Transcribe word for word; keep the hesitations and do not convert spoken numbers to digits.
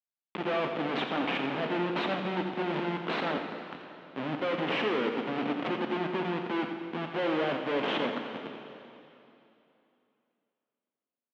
After this fashion, having something pleasing excitement, and he felt assured that he was exhibiting dignity in very adverse circumstances.